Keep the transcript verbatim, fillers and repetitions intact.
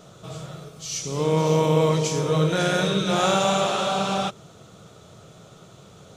شکر لله